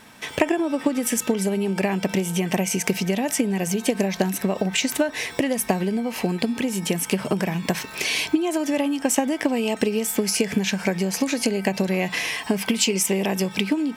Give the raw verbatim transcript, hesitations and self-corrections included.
Программа выходит с использованием гранта президента Российской Федерации на развитие гражданского общества, предоставленного Фондом президентских грантов. Меня зовут Вероника Садыкова, я приветствую всех наших радиослушателей, которые включили свои радиоприемники